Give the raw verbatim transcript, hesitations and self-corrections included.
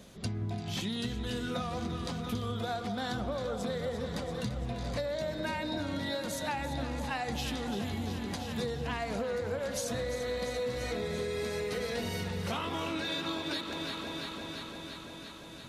She belonged to that man Jose, and I knew, yes I knew I should leave. Then I heard her say, come on little bit,